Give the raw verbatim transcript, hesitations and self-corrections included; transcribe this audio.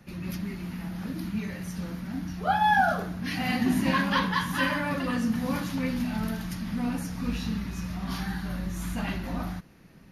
It was really happened here at Storefront. Woo! And Sarah, Sarah was watering our grass cushions on the sidewalk.